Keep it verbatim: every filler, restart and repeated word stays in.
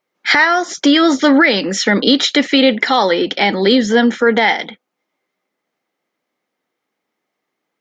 Hal steals the rings from each defeated colleague and leaves them for dead.